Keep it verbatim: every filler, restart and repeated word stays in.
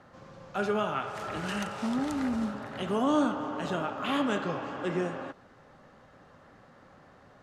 Ajwa, ego, ajwa, ameko, again.